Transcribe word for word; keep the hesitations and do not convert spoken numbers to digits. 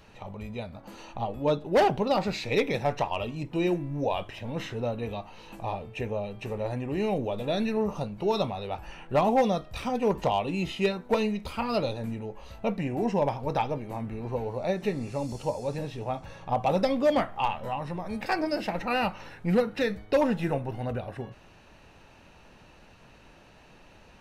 挑拨离间的啊！我我也不知道是谁给他找了一堆我平时的这个啊这个这个聊天记录，因为我的聊天记录是很多的嘛，对吧？然后呢，他就找了一些关于他的聊天记录。那比如说吧，我打个比方，比如说我说，哎，这女生不错，我挺喜欢啊，把她当哥们儿啊，然后什么，你看她那傻叉样，你说这都是几种不同的表述。